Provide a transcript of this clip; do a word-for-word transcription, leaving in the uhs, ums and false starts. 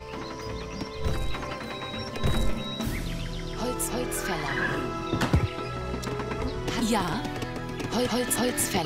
Holz, Holzfäller. Ja, Holz, Holz, Holzfäller.